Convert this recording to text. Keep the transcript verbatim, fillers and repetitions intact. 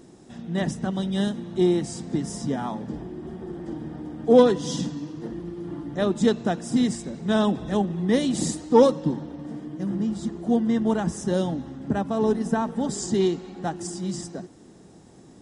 nesta manhã especial. Hoje é o dia do taxista? Não, é o mês todo, é um mês de comemoração, para valorizar você, taxista.